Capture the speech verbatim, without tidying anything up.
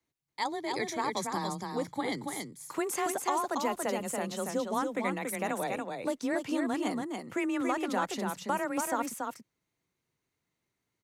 Elevate, Elevate your travel, your travel style, style with Quince. Quince, Quince has, Quince has all the jet-setting essentials, essentials you'll want for your next getaway. getaway. Like European, like European linen, linen, premium, premium luggage, luggage options, options, buttery, buttery soft... soft